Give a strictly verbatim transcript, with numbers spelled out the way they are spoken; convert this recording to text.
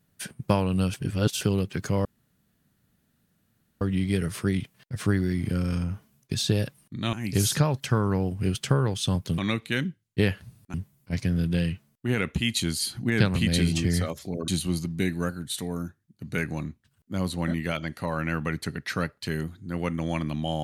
bought enough, if us filled up the car, or you get a free a free uh, cassette. Nice. It was called Turtle. It was Turtle something. Oh, no kidding? Yeah, back in the day. We had a Peaches. We had a Peaches in South Florida. Peaches was the big record store, the big one. That was one you got in the car and everybody took a trek to. There wasn't the one in the mall.